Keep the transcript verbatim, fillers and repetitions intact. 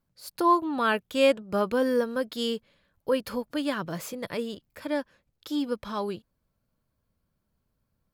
Stock market ꯕꯕꯜ ꯑꯃꯒꯤ ꯑꯣꯏꯊꯣꯛꯄ ꯌꯥꯕ ꯑꯁꯤꯅ ꯑꯩ ꯈꯔ ꯀꯤꯕ ꯐꯥꯎꯏ꯫